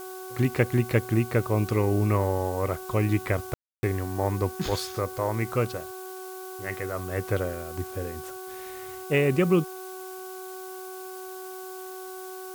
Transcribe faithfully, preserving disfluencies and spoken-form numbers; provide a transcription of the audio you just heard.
clicca clicca clicca contro uno raccogli cartacei in un mondo post-atomico, cioè neanche da ammettere la differenza. E Diablo